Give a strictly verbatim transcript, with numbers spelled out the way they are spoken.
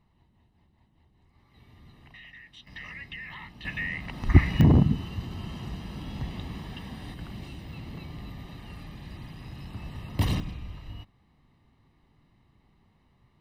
It's gonna get hot today.